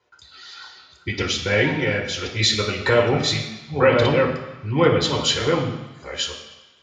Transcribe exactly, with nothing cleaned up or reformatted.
Peters Bay, en la isla del Cabo, Nueva Escocia.